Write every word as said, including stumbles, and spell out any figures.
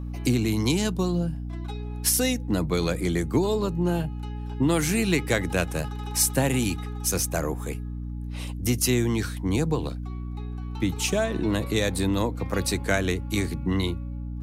или не было, сытно было или голодно, но жили когда-то старик со старухой. Детей у них не было. Печально и одиноко протекали их дни.